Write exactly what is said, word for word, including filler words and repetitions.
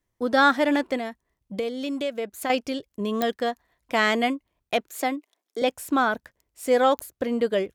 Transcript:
ഉദാഹരണത്തിന്, ഡെല്ലിന്റെ വെബ്സൈറ്റിൽ നിങ്ങൾക്ക് കാനൺ, എപ്സൺ, ലെക്സ്മാർക്ക്, സിറോക്സ് പ്രിന്ററുകൾ